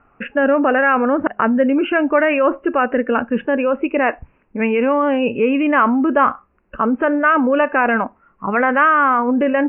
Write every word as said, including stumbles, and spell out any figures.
கிருஷ்ணரும் பலராமனும் அந்த நிமிஷம் கூட யோசிச்சு பார்த்துருக்கலாம். கிருஷ்ணர் யோசிக்கிறார், இவன் எதுவும் எய்தின அம்பு தான், கம்சன் தான் மூல காரணம், அவனை தான் உண்டு இல்லைன்னு